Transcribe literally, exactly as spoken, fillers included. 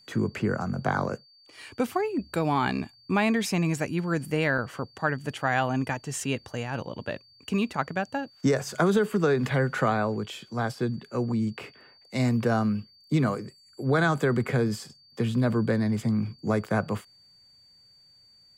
to appear on the ballot. Before you go on, my understanding is that you were there for part of the trial and got to see it play out a little bit. Can you talk about that? Yes, I was there for the entire trial, which lasted a week. And, um, you know, went out there because there's never been anything like that before.